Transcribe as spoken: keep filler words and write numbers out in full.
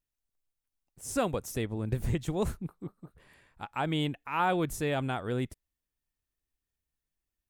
somewhat stable individual. I mean, I would say I'm not really... T-